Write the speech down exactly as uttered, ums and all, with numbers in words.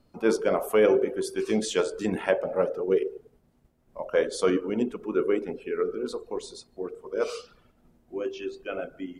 It's going to fail because the things just didn't happen right away. Okay, so we need to put a weighting here. There is, of course, a support for that, which is going to be